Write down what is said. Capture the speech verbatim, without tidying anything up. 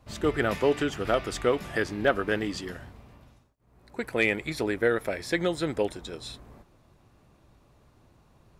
Scoping out voltage without the scope has never been easier. Quickly and easily verify signals and voltages.